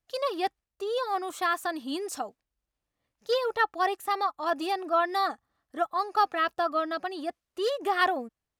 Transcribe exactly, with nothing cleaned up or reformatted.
किन यति अनुशासनहीन छौ? के एउटा परीक्षामा अध्ययन गर्न र अङ्क प्राप्त गर्न पनि यति गाह्रो?